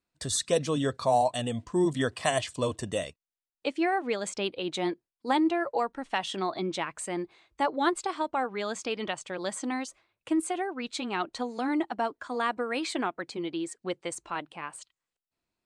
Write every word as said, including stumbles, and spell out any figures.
to schedule your call and improve your cash flow today. If you're a real estate agent, lender, or professional in Jackson that wants to help our real estate investor listeners, consider reaching out to learn about collaboration opportunities with this podcast.